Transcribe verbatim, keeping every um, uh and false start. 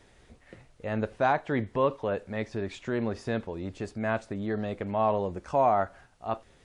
And the factory booklet makes it extremely simple. You just match the year, make, and model of the car up